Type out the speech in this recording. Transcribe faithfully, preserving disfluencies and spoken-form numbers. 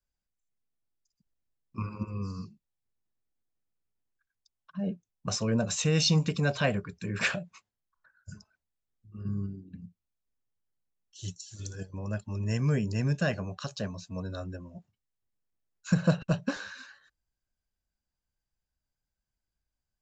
うーん。はい。ま、そういうなんか精神的な体力というか、うーん、きつい、もうなんかもう眠い、眠たいがもう勝っちゃいますもんね、なんでも。